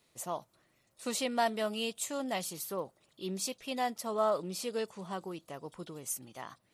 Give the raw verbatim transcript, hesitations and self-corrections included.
그래서 수십만 명이 추운 날씨 속 임시 피난처와 음식을 구하고 있다고 보도했습니다.